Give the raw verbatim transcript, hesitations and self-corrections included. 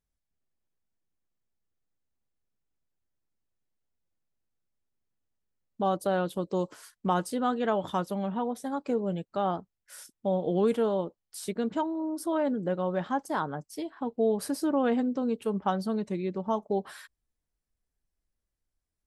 맞아요. 저도 마지막이라고 가정을 하고 생각해 보니까 어, 오히려 지금 평소에는 내가 왜 하지 않았지? 하고 스스로의 행동이 좀 반성이 되기도 하고